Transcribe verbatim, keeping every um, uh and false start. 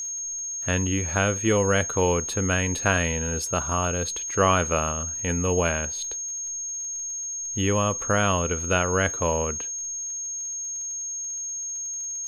and you have your record to maintain as the hardest driver in the West. You are proud of that record.